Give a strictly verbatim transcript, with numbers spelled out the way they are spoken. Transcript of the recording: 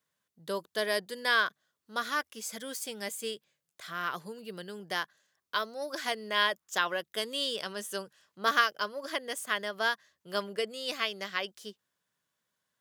Doctor ꯑꯗꯨꯅ ꯃꯍꯥꯛꯀꯤ ꯁꯔꯨꯁꯤꯡ ꯑꯁꯤ ꯊꯥ ꯑꯍꯨꯝꯒꯤ ꯃꯅꯨꯡꯗ ꯑꯃꯨꯛ ꯍꯟꯅ ꯆꯥꯎꯔꯛꯀꯅꯤ ꯑꯃꯁꯨꯡ ꯃꯍꯥꯛ ꯑꯃꯨꯛ ꯍꯟꯅ ꯁꯥꯟꯅꯕ ꯉꯝꯒꯅꯤ ꯍꯥꯏꯅ ꯍꯥꯏꯈꯤ꯫